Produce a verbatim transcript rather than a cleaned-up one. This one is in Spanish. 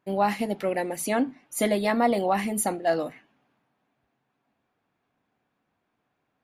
lenguaje de programación se le llama lenguaje ensamblador.